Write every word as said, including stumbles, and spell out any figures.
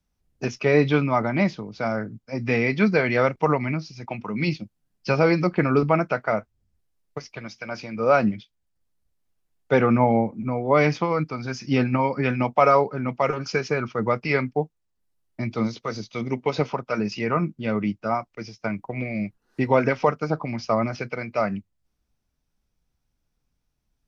es que ellos no hagan eso, o sea, eh, de ellos debería haber por lo menos ese compromiso, ya sabiendo que no los van a atacar, pues que no estén haciendo daños, pero no, no hubo eso, entonces, y él no, y él no paró, él no paró el cese del fuego a tiempo, entonces, pues estos grupos se fortalecieron y ahorita, pues están como igual de fuertes a como estaban hace treinta años.